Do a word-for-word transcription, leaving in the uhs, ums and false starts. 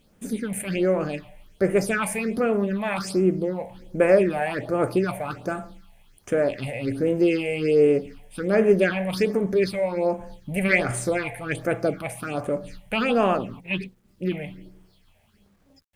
fisico inferiore, perché sarà sempre un ma sì, boh, bella, eh, però chi l'ha fatta? Cioè, eh, quindi secondo me gli daremo sempre un peso diverso, ecco, rispetto al passato. Però no, eh, dimmi.